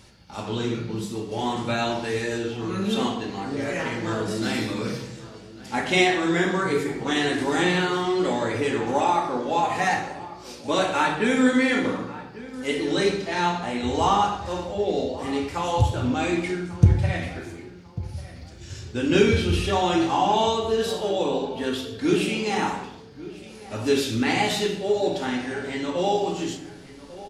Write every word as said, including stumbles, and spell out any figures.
I believe it was the Juan Valdez or mm-hmm. something like that. I can't remember the name of it. I can't remember if it ran aground or it hit a rock or what happened. But I do remember it leaked out a lot of oil and it caused a major catastrophe. The news was showing all of this oil just gushing out of this massive oil tanker, and the oil was just